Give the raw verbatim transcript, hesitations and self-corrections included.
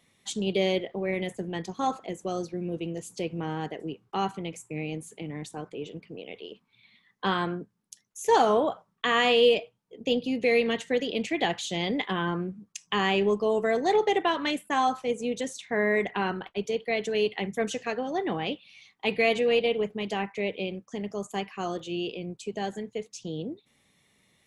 needed awareness of mental health, as well as removing the stigma that we often experience in our South Asian community. Um, so I thank you very much for the introduction. Um, I will go over a little bit about myself. As you just heard, um, I did graduate, I'm from Chicago, Illinois. I graduated with my doctorate in clinical psychology in two thousand fifteen.